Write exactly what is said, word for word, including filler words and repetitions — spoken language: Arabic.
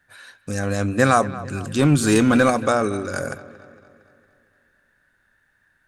يعني بنلعب الجيمز، يا اما نلعب بقى ال-